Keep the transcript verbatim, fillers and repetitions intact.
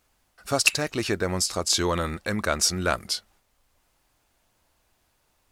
Fast tägliche Demonstrationen im ganzen Land.